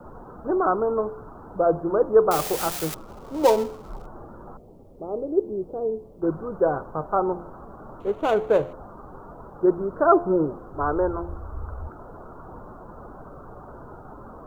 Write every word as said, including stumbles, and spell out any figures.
ne maame no ba dwumadie baako ase mmom maame no di kan beduja papa no e kan se de di kan hu maame no